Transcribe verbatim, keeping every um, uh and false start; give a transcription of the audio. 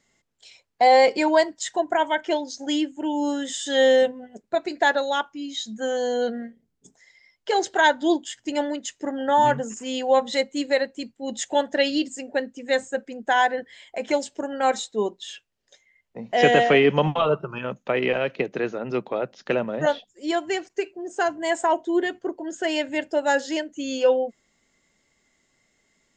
Uh, eu antes comprava aqueles livros uh, para pintar a lápis de aqueles para adultos que tinham muitos pormenores uhum. e o objetivo era tipo descontrair-se enquanto estivesse a pintar aqueles pormenores todos. Sim. Isso uh, até foi uma moda também, há quê? Três anos ou quatro, se calhar mais. Pronto, e eu devo ter começado nessa altura porque comecei a ver toda a gente e eu